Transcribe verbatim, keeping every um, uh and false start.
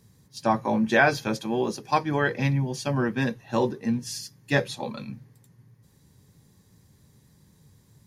Stockholm Jazz Festival is a popular annual summer event held in Skeppsholmen.